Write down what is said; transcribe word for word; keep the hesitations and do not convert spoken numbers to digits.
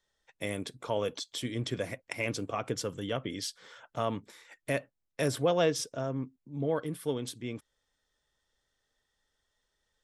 and call it to into the hands and pockets of the yuppies, um, as well as um, more influence being